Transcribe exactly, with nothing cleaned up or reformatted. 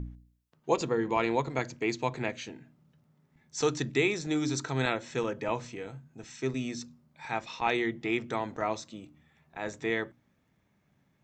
What's up, everybody, and welcome back to Baseball Connection. So today's news is coming out of Philadelphia. The Phillies have hired Dave Dombrowski as their